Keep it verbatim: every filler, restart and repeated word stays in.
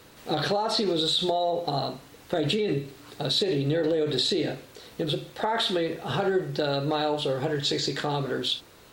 Uh, Colossae was a small uh, Phrygian uh, city near Laodicea. It was approximately one hundred uh, miles or one hundred sixty kilometers